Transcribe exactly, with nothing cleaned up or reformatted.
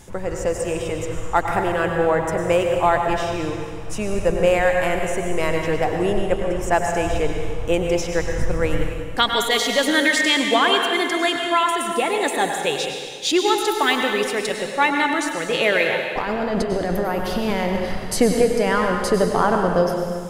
Neighborhood associations are coming on board to make our issue to the mayor and the city manager that we need a police substation in District three. Campos says she doesn't understand why it's been a delayed process getting a substation. She wants to find the research of the crime numbers for the area. I want to do whatever I can to get down to the bottom of those